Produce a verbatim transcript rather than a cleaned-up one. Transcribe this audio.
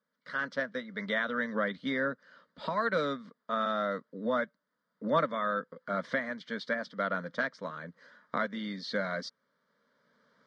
content that you've been gathering right here. Part of uh, what one of our uh, fans just asked about on the text line are these uh,